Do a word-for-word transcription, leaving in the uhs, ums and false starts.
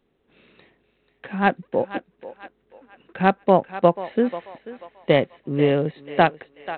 cardboard cardboard boxes that will stuck